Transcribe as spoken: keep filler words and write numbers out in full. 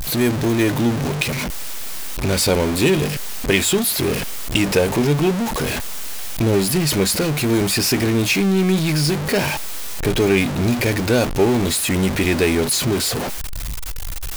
более глубоким. На самом деле, присутствие и так уже глубокое. Но здесь мы сталкиваемся с ограничениями языка, который никогда полностью не передает смысл.